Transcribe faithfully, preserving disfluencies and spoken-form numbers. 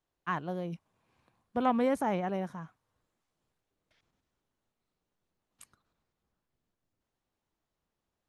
อัดเลยแล้วเราไม่ได้ใส่อะไรเลยค่ะ